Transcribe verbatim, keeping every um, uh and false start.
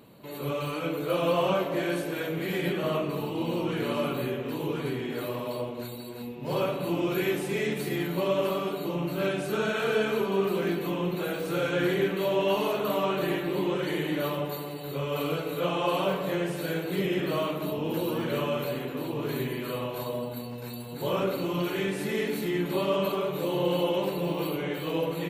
Mărturisiți-vă Domnului, Domnului.